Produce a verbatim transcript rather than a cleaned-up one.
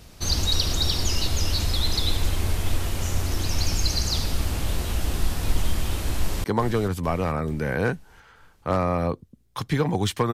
개망정이라서 말은 안 하는데, 아, 커피가 먹고 싶었는데,